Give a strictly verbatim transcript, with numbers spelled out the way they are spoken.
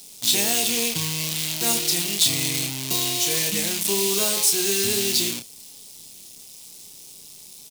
结局的天气，却颠覆了自己。